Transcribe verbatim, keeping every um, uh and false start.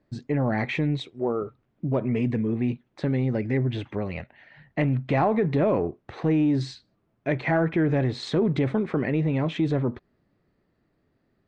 interactions were what made the movie to me. Like, they were just brilliant. And Gal Gadot plays a character that is so different from anything else she's ever played.